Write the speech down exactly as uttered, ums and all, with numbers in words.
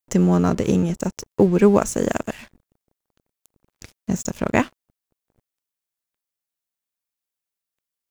till månad är inget att oroa sig över. Nästa fråga.